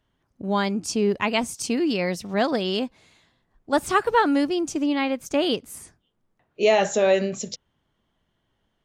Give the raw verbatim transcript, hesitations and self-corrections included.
one, two, I guess two years, really. Let's talk about moving to the United States. Yeah, so in September